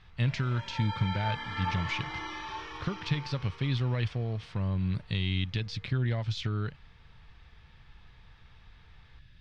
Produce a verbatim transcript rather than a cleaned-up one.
enter to combat the jump ship. Kirk takes up a phaser rifle from a dead security officer